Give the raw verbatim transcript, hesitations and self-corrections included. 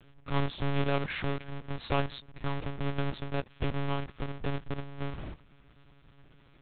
constantly that are short and concise and counter for events of that fate in mind for the benefit of all.